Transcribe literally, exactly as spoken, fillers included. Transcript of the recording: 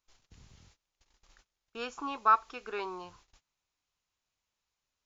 песни бабки гренни